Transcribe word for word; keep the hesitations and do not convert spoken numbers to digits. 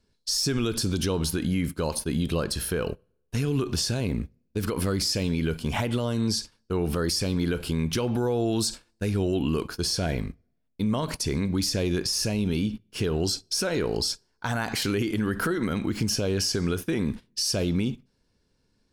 similar to the jobs that you've got that you'd like to fill, they all look the same. They've got very samey looking headlines. They're all very samey looking job roles. They all look the same. In marketing, we say that samey kills sales. And actually in recruitment, we can say a similar thing. Samey